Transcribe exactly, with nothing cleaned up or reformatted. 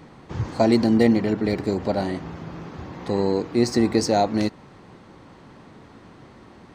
खाली धंधे needle plate के ऊपर आएँ। तो इस तरीके से आपने